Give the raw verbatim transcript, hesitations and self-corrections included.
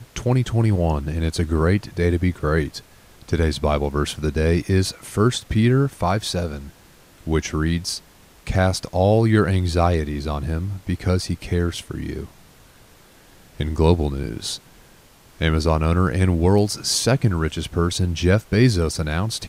twenty twenty-one, and it's a great day to be great. Today's Bible verse for the day is First Peter five seven, which reads, "Cast all your anxieties on him because he cares for you." In global news, Amazon owner and world's second richest person Jeff Bezos announced